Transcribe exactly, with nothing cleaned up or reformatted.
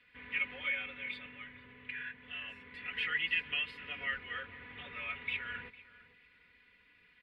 Get a boy out of there somewhere. Good. Um, I'm sure he did most of the hard work, although I'm sure...